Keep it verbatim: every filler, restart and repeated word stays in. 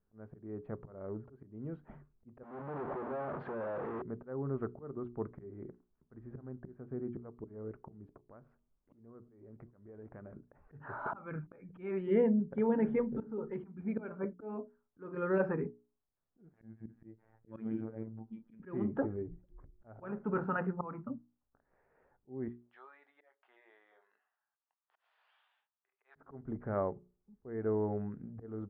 una serie hecha para adultos y niños, y también me recuerda, o sea, eh, me trae buenos recuerdos porque precisamente esa serie yo la podía ver con mis papás y no me pedían que cambiara el canal. Ah, perfecto, qué bien, qué buen ejemplo, eso ejemplifica perfecto lo que logró la serie. Sí, sí, sí. Oye, y, y pregunta, sí, sí. ¿Cuál es tu personaje favorito? Uy, yo diría que es complicado, pero de los